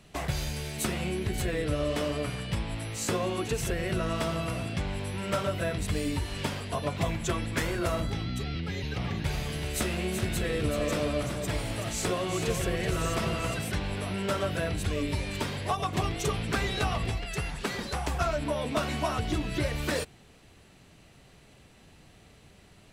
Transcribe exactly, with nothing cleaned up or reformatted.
Tinker Tailor, soldier sailor, none of them's me, I'm a punk junk mailer. Tinker Tailor, soldier sailor, none of them's me, I'm a punk junk mailer. Earn more money while you get fit.